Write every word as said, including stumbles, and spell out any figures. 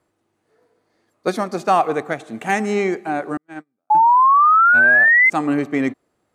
I just want to start with a question. Can you uh, remember uh, someone who's been a